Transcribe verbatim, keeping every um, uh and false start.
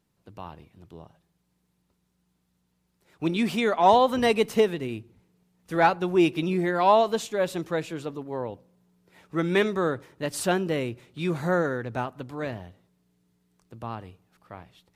the body and the blood. When you hear all the negativity throughout the week and you hear all the stress and pressures of the world, remember that Sunday you heard about the bread, the body of Christ.